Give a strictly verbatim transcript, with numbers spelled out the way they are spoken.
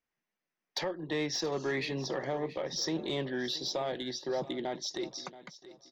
Tartan Day celebrations are held by Saint Andrew's societies throughout the United States.